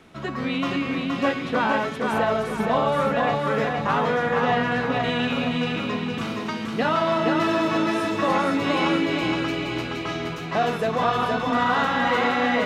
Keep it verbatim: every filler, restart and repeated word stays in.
The greed that tries to sell us more of every power than we need. No, no, for me, 'cause I want my